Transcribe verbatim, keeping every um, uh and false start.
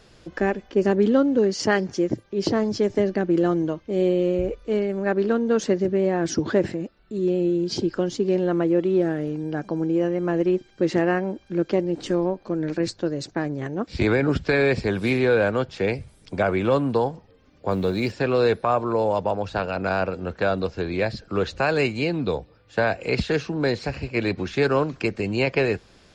Que Gabilondo es Sánchez y Sánchez es Gabilondo. Eh, eh, Gabilondo se debe a su jefe y, y si consiguen la mayoría en la Comunidad de Madrid, pues harán lo que han hecho con el resto de España, ¿no? Si ven ustedes el vídeo de anoche, Gabilondo, cuando dice lo de Pablo, vamos a ganar, nos quedan doce días, lo está leyendo. O sea, eso es un mensaje que le pusieron que tenía que decir.